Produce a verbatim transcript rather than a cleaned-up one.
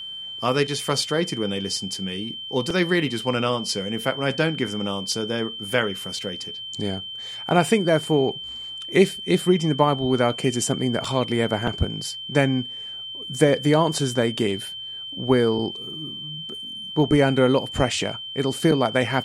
Are they just frustrated when they listen to me? Or do they really just want an answer? And in fact, when I don't give them an answer, they're very frustrated. Yeah. And I think, therefore, if if reading the Bible with our kids is something that hardly ever happens, then the the answers they give will will be under a lot of pressure. It'll feel like they have